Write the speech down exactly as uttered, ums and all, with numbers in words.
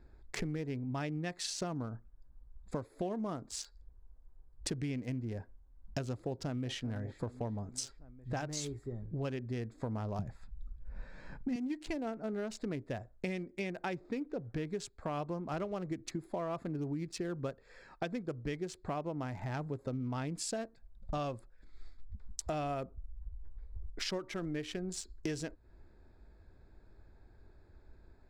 committing my next summer for four months to be in India as a full-time missionary for four months. That's amazing. What it did for my life. Man, you cannot underestimate that. And and I think the biggest problem, I don't want to get too far off into the weeds here, but I think the biggest problem I have with the mindset of uh, short-term missions isn't